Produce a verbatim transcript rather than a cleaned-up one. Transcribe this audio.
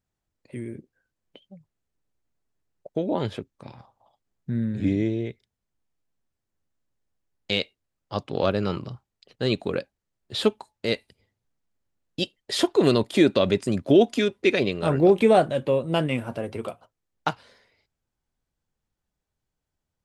っていう。考案色か。うん。ええー。え、あとあれなんだ。何これ。職、え、い、職務の給とは別に号給って概念がああ、るんだ。号泣は、えっと、何年働いてるか。あ、